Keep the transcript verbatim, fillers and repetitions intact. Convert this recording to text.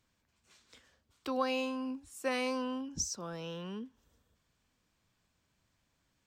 Doing, sing, swing.